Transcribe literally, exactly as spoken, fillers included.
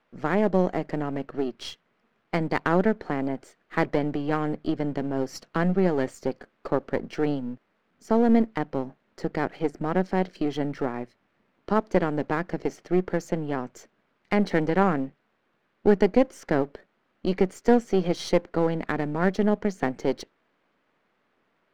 viable economic reach, and the outer planets had been beyond even the most unrealistic corporate dream. Solomon Eppel took out his modified fusion drive, popped it on the back of his three-person yacht, and turned it on. With a good scope, you could still see his ship going at a marginal percentage